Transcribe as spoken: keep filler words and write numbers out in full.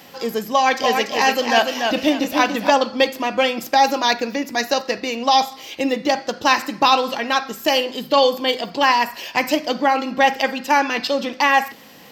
is as large as a chasm. The dependence I've developed makes my brain spasm. I convince myself that being lost in the depth of plastic bottles are not the same as those made of glass. I take a grounding breath every time my children ask,